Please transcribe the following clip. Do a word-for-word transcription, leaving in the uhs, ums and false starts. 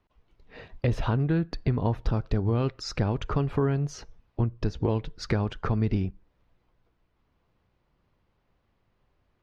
Es handelt im Auftrag der World Scout Conference und des World Scout Committee.